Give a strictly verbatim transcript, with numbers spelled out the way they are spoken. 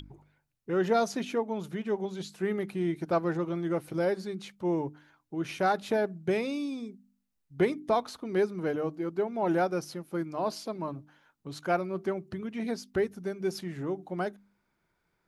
Eu já assisti alguns vídeos, alguns streamers que, que tava jogando League of Legends e, tipo, o chat é bem, bem tóxico mesmo, velho. Eu, eu dei uma olhada assim, eu falei, nossa, mano, os caras não têm um pingo de respeito dentro desse jogo. Como é que